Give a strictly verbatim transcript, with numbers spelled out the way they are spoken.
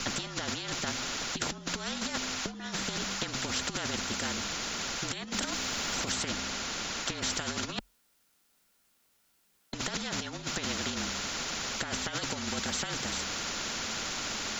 la tienda abierta y junto a ella un ángel en postura vertical. Dentro, José, que está durmiendo en la talla de un peregrino, calzado con botas altas.